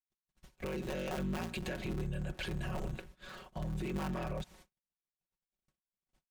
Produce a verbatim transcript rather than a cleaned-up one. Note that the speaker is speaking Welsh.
Roedd e yma gyda rhywun yn y prynhawn, ond ddim am aros.